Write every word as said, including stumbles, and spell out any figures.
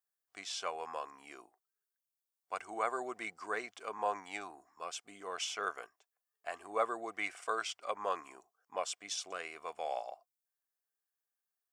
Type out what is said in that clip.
be so among you. But whoever would be great among you must be your servant, and whoever would be first among you must be slave of all.